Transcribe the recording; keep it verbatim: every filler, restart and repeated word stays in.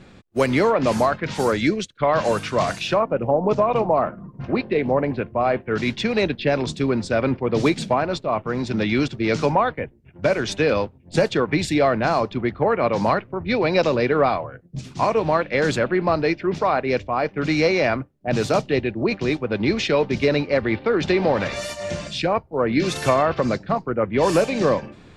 When you're in the market for a used car or truck, shop at home with Automart. Weekday mornings at five thirty, tune into channels two and seven for the week's finest offerings in the used vehicle market. Better still, set your V C R now to record Automart for viewing at a later hour. Automart airs every Monday through Friday at five thirty a m and is updated weekly with a new show beginning every Thursday morning. Shop for a used car from the comfort of your living room.